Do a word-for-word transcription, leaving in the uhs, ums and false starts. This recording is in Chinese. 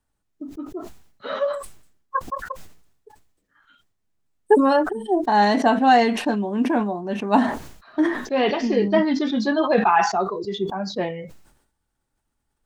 什么？哎，小时候也蠢萌蠢萌的是吧？对，但是但是就是真的会把小狗就是当成